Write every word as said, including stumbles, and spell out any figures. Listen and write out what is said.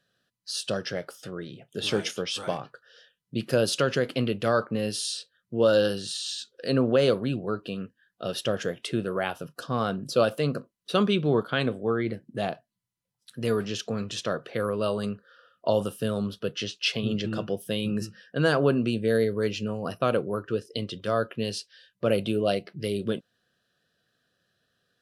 Star Trek three, The Search right, for Spock. Right. Because Star Trek Into Darkness was, in a way, a reworking of Star Trek two, The Wrath of Khan. So I think some people were kind of worried that they were just going to start paralleling all the films, but just change mm-hmm. a couple things. Mm-hmm. And that wouldn't be very original. I thought it worked with Into Darkness, but I do like they went